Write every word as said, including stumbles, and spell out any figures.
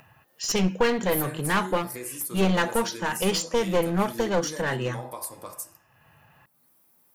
Se encuentra en Okinawa y en la costa este del norte de Australia.